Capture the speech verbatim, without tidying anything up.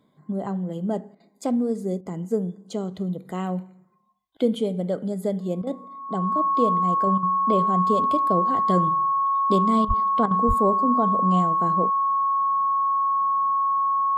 nuôi ong lấy mật, chăn nuôi dưới tán rừng cho thu nhập cao. Tuyên truyền vận động nhân dân hiến đất, đóng góp tiền ngày công để hoàn thiện kết cấu hạ tầng. Đến nay, toàn khu phố không còn hộ nghèo và hộ